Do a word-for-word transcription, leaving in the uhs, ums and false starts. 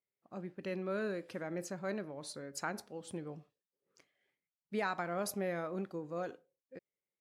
og vi på den måde kan være med til at højne vores tegnsprogsniveau. Vi arbejder også med at undgå vold